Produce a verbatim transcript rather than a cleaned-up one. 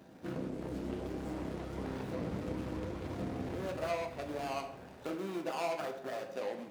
Wir brauchen ja solide Arbeitsplätze.